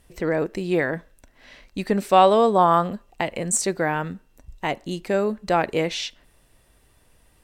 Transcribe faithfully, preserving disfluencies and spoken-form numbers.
throughout the year. You can follow along at Instagram at eco dot ish